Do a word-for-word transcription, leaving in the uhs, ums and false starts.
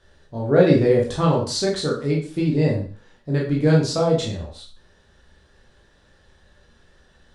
Already they have tunneled six or eight feet in and have begun side channels.